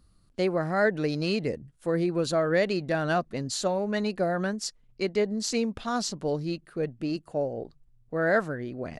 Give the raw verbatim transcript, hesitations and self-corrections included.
They were hardly needed, for he was already done up in so many garments it didn't seem possible he could be cold wherever he went.